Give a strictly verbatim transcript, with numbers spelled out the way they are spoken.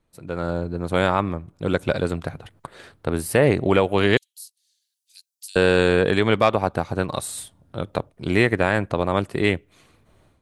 ده انا ده انا ثانويه عامه، يقول لك لا لازم تحضر. طب ازاي؟ ولو غيرت آه، اليوم اللي بعده حتى هتنقص. آه، طب ليه يا جدعان؟ طب انا عملت ايه؟